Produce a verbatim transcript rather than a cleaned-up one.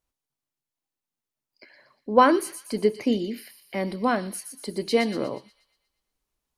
Once to the thief and once to the general.